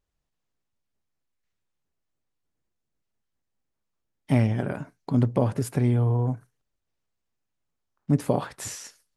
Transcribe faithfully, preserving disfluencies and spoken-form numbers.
Era, quando o Porta estreou, muito fortes.